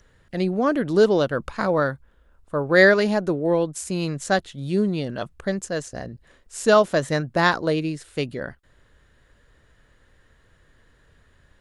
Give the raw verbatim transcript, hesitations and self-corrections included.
and he wondered little at her power, for rarely had the world seen such union of princess and sylph as in that lady's figure.